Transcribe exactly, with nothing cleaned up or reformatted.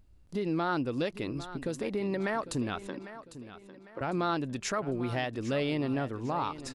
Didn't mind the lickings because they didn't amount to nothing. But I minded the trouble we had to lay in another lot.